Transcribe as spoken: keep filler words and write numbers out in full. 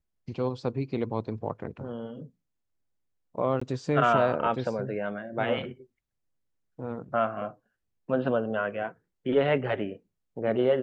जो सभी के लिए बहुत इम्पोर्टेंट है, हम्म। और जिससे हाँ, शायद आप समझ जिससे गया मैं भाई। हाँ हाँ हाँ हाँ, मुझे समझ में आ गया। ये है घड़ी। घड़ी है